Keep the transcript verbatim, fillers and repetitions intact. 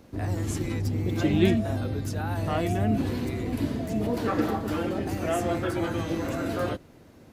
chilli Thailand